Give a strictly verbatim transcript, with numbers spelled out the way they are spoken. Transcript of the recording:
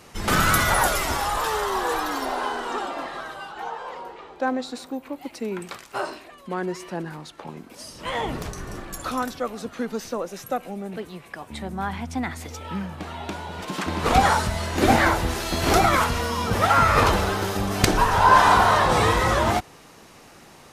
Damage to school property. Minus ten house points. Khan struggles to prove herself as a stunt woman. But you've got to admire her tenacity. Mm.